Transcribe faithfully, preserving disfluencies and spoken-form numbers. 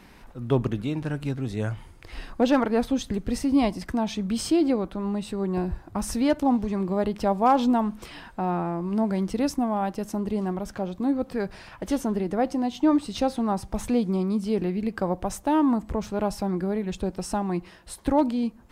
Добрый день, дорогие друзья. Уважаемые радиослушатели, присоединяйтесь к нашей беседе. Вот мы сегодня о светлом будем говорить, о важном. Много интересного отец Андрей нам расскажет. Ну и вот, отец Андрей, давайте начнем. Сейчас у нас последняя неделя Великого Поста. Мы в прошлый раз с вами говорили, что это самый строгий